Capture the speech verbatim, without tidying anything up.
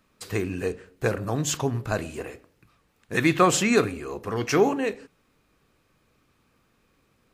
stelle per non scomparire. Evitò Sirio, Procione